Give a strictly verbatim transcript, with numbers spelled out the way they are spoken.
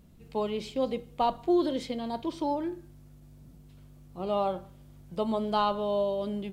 Por això de pa pudre se n'ha anat sul, allora domandavo